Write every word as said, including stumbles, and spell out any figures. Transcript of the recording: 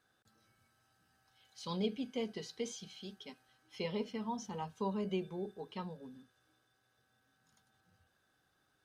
Son épithète spécifique fait référence à la forêt d'Ebo au Cameroun.